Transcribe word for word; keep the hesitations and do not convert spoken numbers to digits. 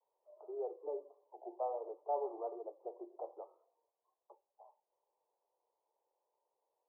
River Plate ocupaba el octavo lugar de la clasificación.